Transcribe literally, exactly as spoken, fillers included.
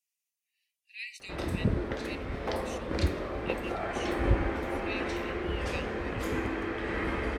Reisdocumenten binne ûndersocht en moat op soad op freedje en oanbellen wurde.